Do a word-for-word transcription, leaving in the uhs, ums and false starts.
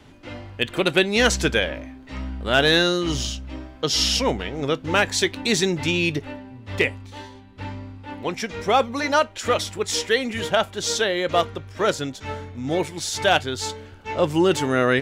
It could have been yesterday. That is, assuming that Maxic is indeed dead. One should probably not trust what strangers have to say about the present mortal status of literary